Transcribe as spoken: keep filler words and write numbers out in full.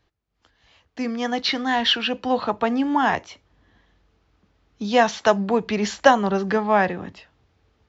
Ты мне начинаешь уже плохо понимать. Я с тобой перестану разговаривать.